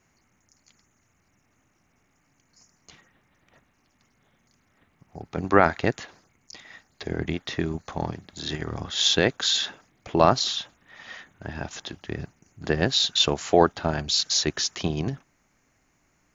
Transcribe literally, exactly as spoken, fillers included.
open bracket, thirty-two point zero six plus, I have to do this, so four times sixteen,